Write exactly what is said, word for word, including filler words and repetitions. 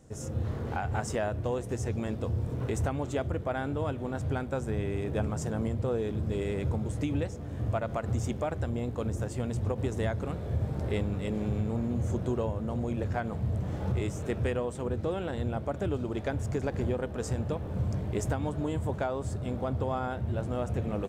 hacia todo este segmento. Estamos ya preparando algunas plantas de, de almacenamiento de, de combustibles para participar también con estaciones propias de Acron en, en un futuro no muy lejano. Este, pero sobre todo en la, en la parte de los lubricantes, que es la que yo represento, estamos muy enfocados en cuanto a las nuevas tecnologías.